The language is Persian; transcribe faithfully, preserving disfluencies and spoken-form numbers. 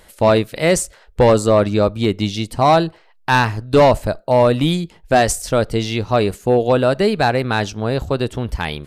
فایو اس بازاریابی دیجیتال اهداف عالی و استراتژی های فوق‌العاده‌ای برای مجموعه خودتون تعیین